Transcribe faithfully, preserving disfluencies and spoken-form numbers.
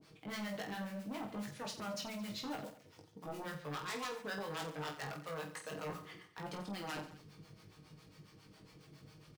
And um, yeah, thanks for sponsoring the show. Wonderful. I have heard a lot about that book, so I definitely want